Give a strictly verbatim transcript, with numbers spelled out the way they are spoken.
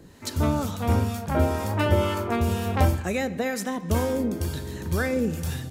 Talk. Yeah, there's that bold, brave